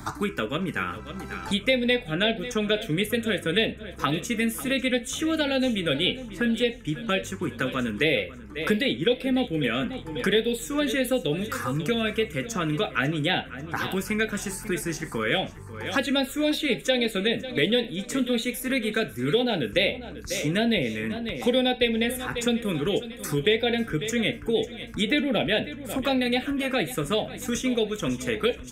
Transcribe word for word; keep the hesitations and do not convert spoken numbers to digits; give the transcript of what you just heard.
받고 있다고 합니다. 이 때문에 관할구청과 주민센터에서는 방치된 쓰레기를 치워달라는 민원이 현재 빗발치고 있다고 하는데, 근데 이렇게만 보면 그래도 수원시에서 너무 강경하게 대처하는 거 아니냐라고 생각하실 수도 있으실 거예요. 하지만 수원시 입장에서는 매년 이천 톤씩 쓰레기가 늘어나는데 지난해에는 코로나 때문에 사천 톤으로 두 배가량 급증했고, 이대로라면 소각량의 한계가 있어서 수신 거부 정책을